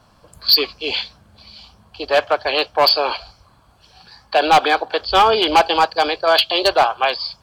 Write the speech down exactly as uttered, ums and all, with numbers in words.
possível que, que der para que a gente possa terminar bem a competição, e matematicamente eu acho que ainda dá, mas